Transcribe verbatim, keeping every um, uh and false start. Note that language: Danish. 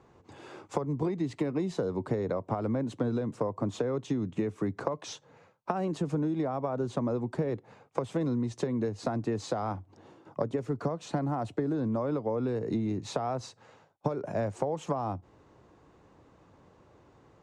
For den britiske rigsadvokat og parlamentsmedlem for konservative Geoffrey Cox har indtil for nylig arbejdet som advokat for svindelmistænkte Sanjay Shah. Og Geoffrey Cox han har spillet en nøglerolle i Shahs hold af forsvar.